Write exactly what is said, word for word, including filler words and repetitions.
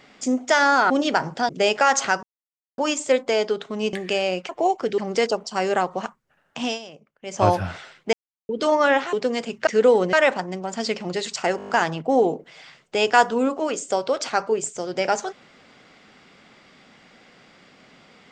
진짜 돈이 많다. 내가 자고 있을 때도 돈이 드는 게 켜고 그도 경제적 자유라고 하- 해. 그래서 맞아. 내 노동을 하- 노동의 대가 들어오는 대가를 받는 건 사실 경제적 자유가 아니고 내가 놀고 있어도 자고 있어도 내가 손